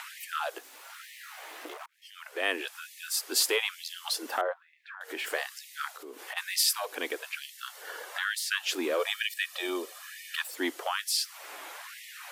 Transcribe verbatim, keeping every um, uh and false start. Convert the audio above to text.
had you know, huge advantages. The, the stadium is almost entirely Turkish fans in Baku, and they still couldn't get the job done. They're essentially out, even if they do get three points.